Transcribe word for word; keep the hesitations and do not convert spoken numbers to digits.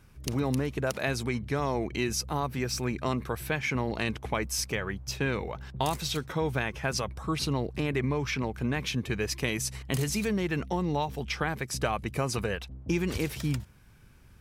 "We'll make it up as we go" is obviously unprofessional and quite scary too. Officer Kovac has a personal and emotional connection to this case and has even made an unlawful traffic stop because of it. Even if he